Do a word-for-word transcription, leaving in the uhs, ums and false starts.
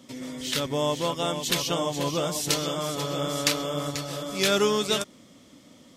شبا با غم چشامو بستم یه روز